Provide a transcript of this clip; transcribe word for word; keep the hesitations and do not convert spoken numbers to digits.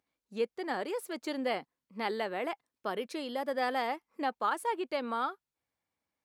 எத்தன அரியர்ஸ் வச்சிருந்தேன், நல்ல வேள பரீட்சை இல்லாததால நான் பாஸ் ஆகிட்டேன்மா.